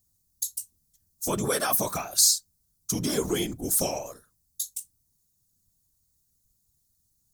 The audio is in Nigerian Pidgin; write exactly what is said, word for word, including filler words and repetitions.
For the weather forecast, today rain go fall.